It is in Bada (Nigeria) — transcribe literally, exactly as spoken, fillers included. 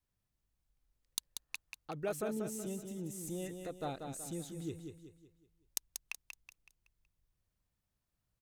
Ablasan insien ti insien tata insien su bie.